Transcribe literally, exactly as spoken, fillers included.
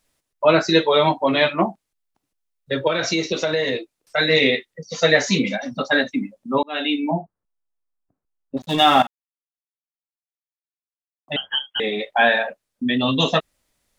Ahora sí le podemos poner, ¿no? Después ahora sí esto sale, sale, esto sale así, mira, esto sale así, mira. Logaritmo es una eh, a, menos dos